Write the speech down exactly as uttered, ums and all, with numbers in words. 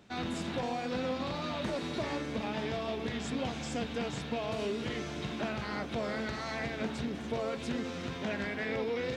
I'm spoiling all the fun by all these looks at disbelief. An eye for an eye and a tooth for a tooth. And anyway